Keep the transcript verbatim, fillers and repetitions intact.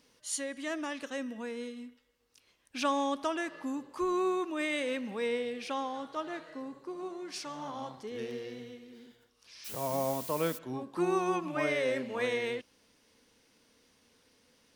c'est bien malgré moi. J'entends le coucou, moué, moué, j'entends le coucou chanter. J'entends le coucou, moué, moué.